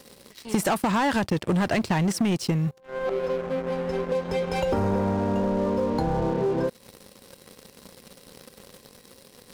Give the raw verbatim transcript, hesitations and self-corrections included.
Sie ist auch verheiratet und hat ein kleines Mädchen.